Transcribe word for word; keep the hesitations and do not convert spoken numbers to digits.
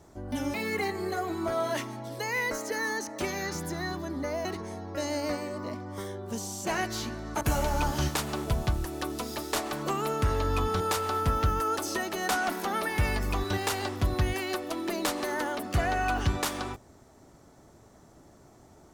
No needing no more. Let's just kiss till we're dead, baby. Versace floor. Ooh, take it off for me, for me, for me, for me now, girl.